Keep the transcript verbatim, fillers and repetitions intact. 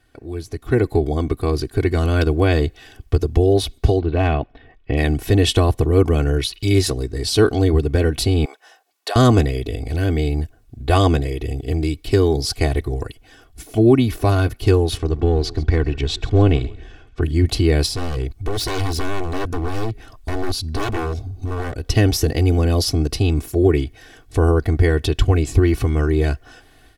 was the critical one because it could have gone either way, but the Bulls pulled it out and finished off the Roadrunners easily. They certainly were the better team, dominating, and I mean dominating, in the kills category. forty-five kills for the Bulls compared to just twenty for U T S A. Bousseh Hazan led the way, almost double more attempts than anyone else on the team, forty for her compared to twenty-three for Maria